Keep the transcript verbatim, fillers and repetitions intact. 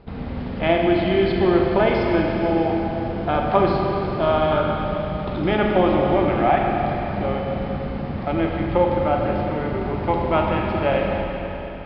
and was used for replacement for uh, post uh, menopausal women, right? So I don't know if we talked about that story, but we'll talk about that today.